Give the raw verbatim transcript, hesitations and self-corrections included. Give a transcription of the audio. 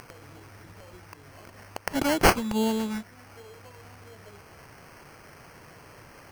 Короче, головы.